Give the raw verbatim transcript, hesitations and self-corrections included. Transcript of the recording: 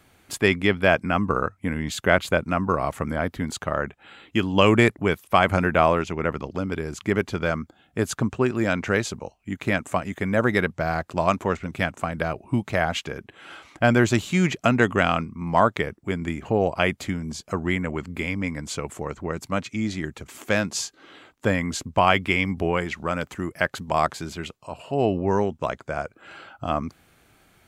they give that number, you know, you scratch that number off from the iTunes card, you load it with five hundred dollars or whatever the limit is, give it to them. It's completely untraceable. You can't find, you can never get it back. Law enforcement can't find out who cached it. And there's a huge underground market in the whole iTunes arena with gaming and so forth, where it's much easier to fence things, buy Game Boys, run it through Xboxes. There's a whole world like that. Um,